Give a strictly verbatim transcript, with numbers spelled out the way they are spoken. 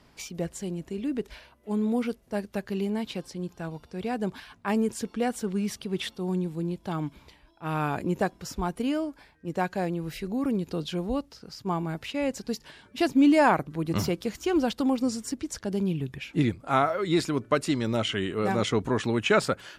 себя ценит и любит, он может так, так или иначе оценить того, кто рядом, а не цепляться, выискивать, что у него не там. А, не так посмотрел, не такая у него фигура, не тот живот, с мамой общается. То есть сейчас миллиард будет mm. всяких тем, за что можно зацепиться, когда не любишь. Ирин, а если вот по теме нашей, да. нашего прошлого часа,